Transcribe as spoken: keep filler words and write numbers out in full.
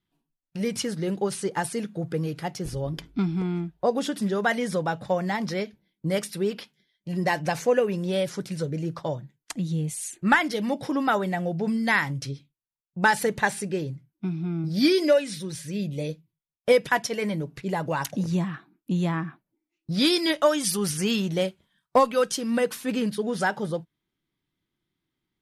lithi izwi lenkosi asiligubhe ngezikhathi zonke. Mhm. Okusho ukuthi njengoba lizoba khona nje next week, the following year futhi lizobe likhona. Yes. Manje mukhuluma wena ngobumnandi base Phasikeni. Mhm. Yini oyizuzile ephathelene nokuphila kwakho? Yeah, yeah. Yini oyizuzile okuyothi makufika insuku zakho zo